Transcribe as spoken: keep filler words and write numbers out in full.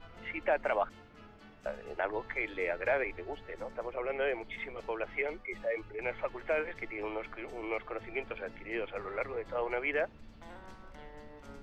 necesita trabajar en algo que le agrade y le guste, ¿no? Estamos hablando de muchísima población que está en plenas facultades, que tiene unos, unos conocimientos adquiridos a lo largo de toda una vida